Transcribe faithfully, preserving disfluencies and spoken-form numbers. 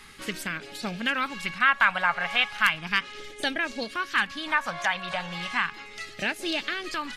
สองพันห้าร้อยหกสิบห้าตามเวลาประเทศไทยนะคะสำหรับหัวข้อข่าวที่น่าสนใจมีดังนี้ค่ะรัสเซียอ้างโจม